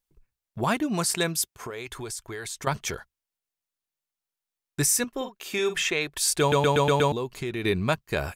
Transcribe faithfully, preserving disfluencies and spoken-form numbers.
Why do Muslims pray to a square structure? The simple cube-shaped stone located in Mecca